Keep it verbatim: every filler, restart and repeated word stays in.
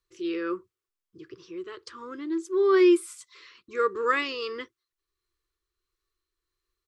you. You can hear that tone in his voice. Your brain